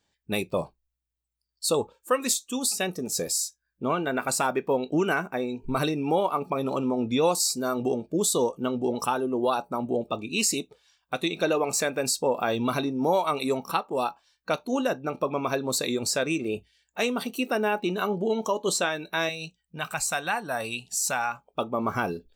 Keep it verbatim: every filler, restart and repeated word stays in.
na ito. So, from these two sentences, no, na nakasabi pong una ay mahalin mo ang Panginoon mong Diyos ng buong puso, ng buong kaluluwa at ng buong pag-iisip. At yung ikalawang sentence po ay mahalin mo ang iyong kapwa katulad ng pagmamahal mo sa iyong sarili, ay makikita natin na ang buong kautusan ay nakasalalay sa pagmamahal.